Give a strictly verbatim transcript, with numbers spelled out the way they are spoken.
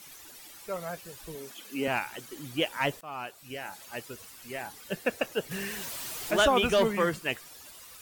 So that's just foolish. Yeah, yeah. I thought, yeah, I just, yeah. Let me go movie. first next.